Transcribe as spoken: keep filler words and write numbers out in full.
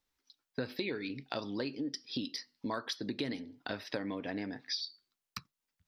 The theory of latent heat marks the beginning of thermodynamics.